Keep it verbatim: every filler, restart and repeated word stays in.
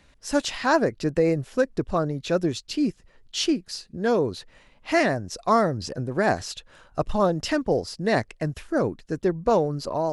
Such havoc did they inflict upon each other's teeth, cheeks, nose, hands, arms, and the rest, upon temples, neck, and throat, that their bones all